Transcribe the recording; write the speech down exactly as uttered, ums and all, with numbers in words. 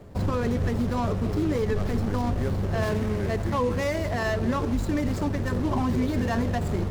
Entre les présidents Poutine et le président euh, Traoré euh, lors du sommet de Saint-Pétersbourg en juillet de l'année passée.